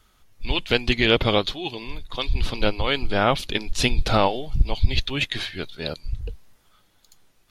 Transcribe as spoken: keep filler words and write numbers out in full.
Notwendige Reparaturen konnten von der neuen Werft in Tsingtau noch nicht durchgeführt werden.